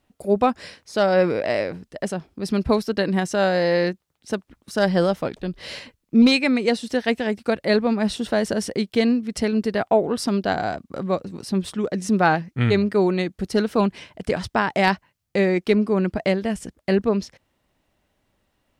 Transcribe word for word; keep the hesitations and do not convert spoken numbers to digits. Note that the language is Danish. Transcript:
grupper, så øh, altså, hvis man poster den her, så, øh, så, så hader folk den. Mega, jeg synes, det er et rigtig, rigtig godt album, og jeg synes faktisk også, igen, vi taler om det der orgel, som der hvor, som slu, ligesom var mm. gennemgående på telefon, at det også bare er øh, gennemgående på alle deres albums.